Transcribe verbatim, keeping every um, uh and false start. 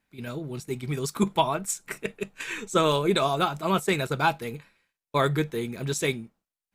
you know, once they give me those coupons. So, you know, I'm not, I'm not saying that's a bad thing or a good thing. I'm just saying